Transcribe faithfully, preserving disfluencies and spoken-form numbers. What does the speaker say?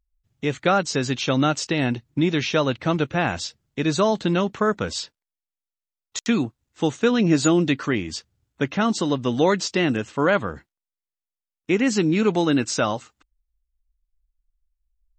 If God says it shall not stand, neither shall it come to pass, it is all to no purpose. two. Fulfilling his own decrees, the counsel of the Lord standeth forever. It is immutable in itself,